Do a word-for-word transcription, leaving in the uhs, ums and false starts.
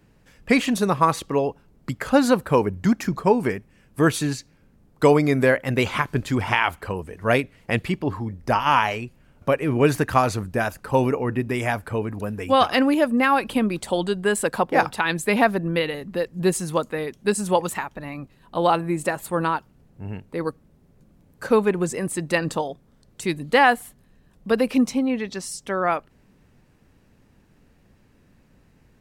Patients in the hospital because of COVID, due to COVID, versus going in there and they happen to have COVID, right? And people who die, but it was the cause of death, COVID, or did they have COVID when they well, died? Well, and we have now, it can be told this a couple yeah. of times. They have admitted that this is what they, this is what was happening. A lot of these deaths were not, mm-hmm. they were, COVID was incidental to the death, but they continue to just stir up